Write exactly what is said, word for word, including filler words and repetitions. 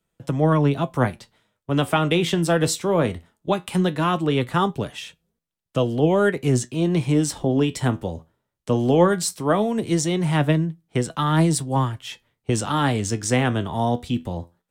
the morally upright. When the foundations are destroyed, what can the godly accomplish? The Lord is in his holy temple. The Lord's throne is in heaven. His eyes watch. His eyes examine all people.